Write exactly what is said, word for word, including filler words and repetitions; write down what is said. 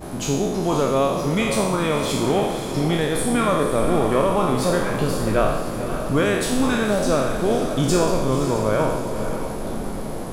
조국 후보자가 국민청문회 형식으로 국민에게 소명하겠다고 여러 번 의사를 밝혔습니다. 왜 청문회는 하지 않고 이제 와서 그러는 건가요?